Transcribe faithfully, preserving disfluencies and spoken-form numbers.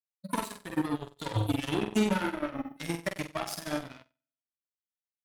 cosa que no me gustó. Y la última es esta que pasa